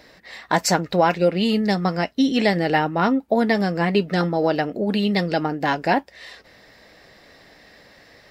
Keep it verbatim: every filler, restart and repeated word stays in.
at sanktuaryo rin ng mga iilan na lamang o nanganganib ng mawalang uri ng lamang dagat